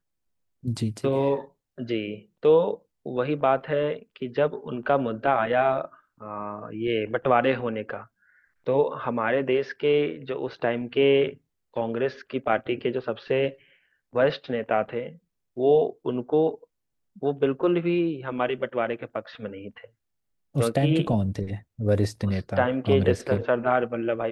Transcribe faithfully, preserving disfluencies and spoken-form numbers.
जी जी। तो जी, तो वही बात है कि जब उनका मुद्दा आया आ, ये बंटवारे होने का, तो हमारे देश के जो उस टाइम के कांग्रेस की पार्टी के जो सबसे वरिष्ठ नेता थे, वो उनको वो बिल्कुल भी हमारी बंटवारे के पक्ष में नहीं थे। उस क्योंकि टाइम के कौन थे वरिष्ठ उस नेता टाइम के जैसे कांग्रेस सर- के? सरदार वल्लभ भाई